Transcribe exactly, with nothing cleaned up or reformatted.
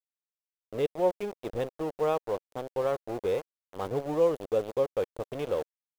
Networking ইভেণ্টটোৰ পৰা প্ৰস্থান কৰাৰ পূৰ্বে মানুহবোৰৰ যোগাযোগৰ তথ্যখিনি লওক।